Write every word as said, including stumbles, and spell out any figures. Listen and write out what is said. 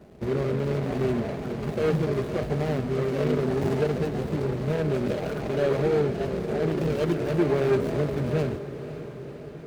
You know what I mean? I mean, everything was stuff them on, you know what I mean? We got to take the people in hand and, you know, the whole, everything, every, everywhere is Winston Zen.